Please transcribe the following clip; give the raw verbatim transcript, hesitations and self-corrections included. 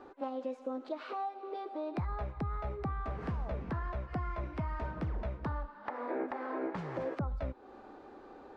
They just want your head moving up and down, up and down, up and down. The bottom.